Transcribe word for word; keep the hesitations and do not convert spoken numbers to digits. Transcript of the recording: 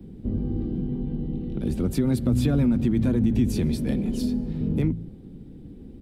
L'estrazione spaziale è un'attività redditizia, Miss Daniels. E